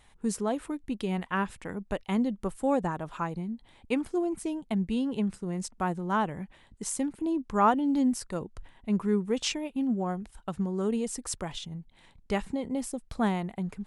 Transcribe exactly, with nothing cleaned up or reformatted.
whose lifework began after but ended before that of Haydn, influencing and being influenced by the latter, the symphony broadened in scope and grew richer in warmth of melodious expression, definiteness of plan, and